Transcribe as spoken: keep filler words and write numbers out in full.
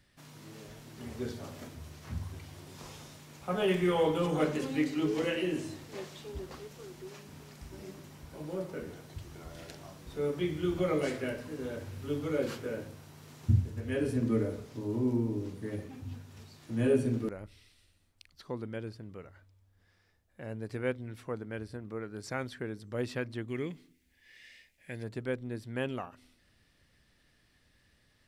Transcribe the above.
This time. How many of you all know what this big blue bullet is? Oh, most of you. So a big blue Buddha like that, uh, blue Buddha is the, is the medicine Buddha. Ooh, okay. The medicine Buddha. It's called the medicine Buddha. And the Tibetan for the medicine Buddha, the Sanskrit is Vaishadjaguru, and the Tibetan is Menla.